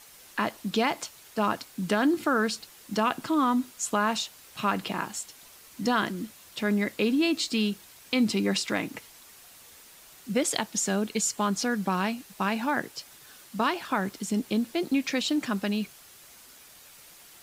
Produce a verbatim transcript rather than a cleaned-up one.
at get.donefirst.com slash podcast. Done. Turn your A D H D into your strength. This episode is sponsored by ByHeart. ByHeart is an infant nutrition company